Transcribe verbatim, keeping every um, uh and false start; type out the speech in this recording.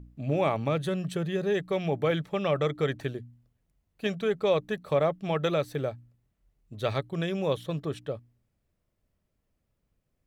ମୁଁ ଆମାଜନ ଜରିଆରେ ଏକ ମୋବାଇଲ୍ ଫୋନ୍ ଅର୍ଡର କରିଥିଲି, କିନ୍ତୁ ଏକ ଅତି ଖରାପ ମଡେଲ୍ ଆସିଲା, ଯାହାକୁ ନେଇ ମୁଁ ଅସନ୍ତୁଷ୍ଟ।